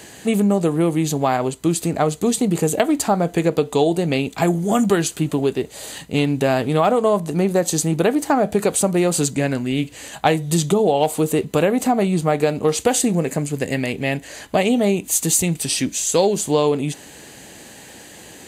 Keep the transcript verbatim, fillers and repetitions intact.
I don't even know the real reason why I was boosting. I was boosting because every time I pick up a gold M eight, I one burst people with it. And, uh, you know, I don't know if maybe that's just me, but every time I pick up somebody else's gun in League, I just go off with it. But every time I use my gun, or especially when it comes with the M eight, man, my M eight just seems to shoot so slow and easy.